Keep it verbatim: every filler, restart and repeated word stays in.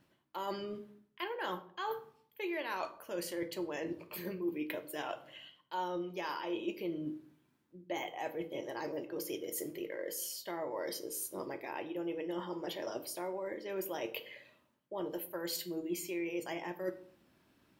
Um, I don't know. I'll figure it out closer to when the movie comes out. Um, yeah, I, you can bet everything that I'm going to go see this in theaters. Star Wars is, oh my God, you don't even know how much I love Star Wars. It was like one of the first movie series I ever